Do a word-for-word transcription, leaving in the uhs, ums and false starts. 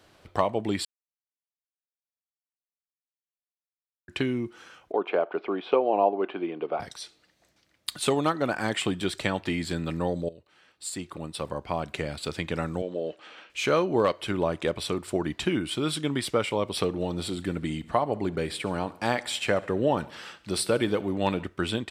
probably two or chapter three, so on all the way to the end of Acts. So we're not going to actually just count these in the normal sequence of our podcast. I think in our normal show, we're up to like episode forty-two. So this is going to be special episode one. This is going to be probably based around Acts chapter one, the study that we wanted to present